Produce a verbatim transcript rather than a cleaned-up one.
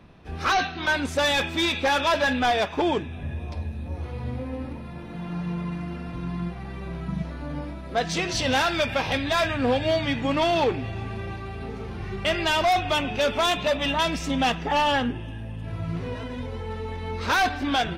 حتما سيكفيك غدا ما يكون. ما تشيلش الهم فحملان الهموم جنون. إن ربا كفاك بالأمس ما كان. حتما